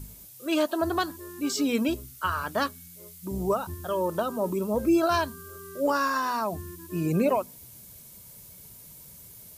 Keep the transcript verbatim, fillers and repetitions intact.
Lihat teman-teman, di sini ada dua roda mobil-mobilan. Wow, ini roda